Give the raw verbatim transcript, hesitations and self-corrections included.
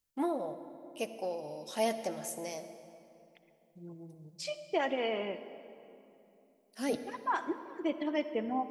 もう結構流行ってますね。うん。チってあれ、はい。生、生で食べても